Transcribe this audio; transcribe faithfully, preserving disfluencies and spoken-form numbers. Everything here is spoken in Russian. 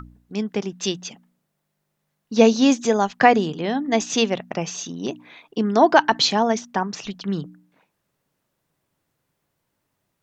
менталитете. Я ездила в Карелию, на север России, и много общалась там с людьми.